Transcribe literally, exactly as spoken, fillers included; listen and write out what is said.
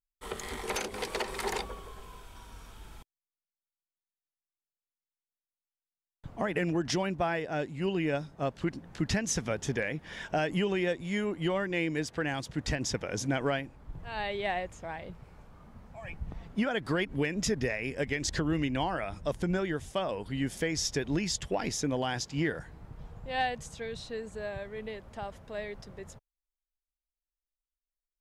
All right, and we're joined by uh, Yulia uh, Putintseva today. Uh, Yulia, you, your name is pronounced Putintseva, isn't that right? Uh, yeah, it's right. All right. You had a great win today against Karumi Nara, a familiar foe who you've faced at least twice in the last year. Yeah, it's true. She's a really tough player to beat.